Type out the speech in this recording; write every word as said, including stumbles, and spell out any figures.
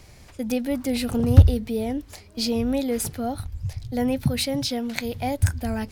Ce début de journée, eh bien, j'ai aimé le sport. L'année prochaine, j'aimerais être dans la